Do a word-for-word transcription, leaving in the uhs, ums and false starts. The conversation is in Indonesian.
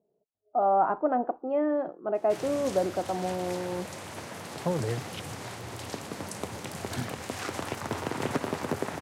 Eee, aku nangkepnya mereka itu baru ketemu Oh, udah ya?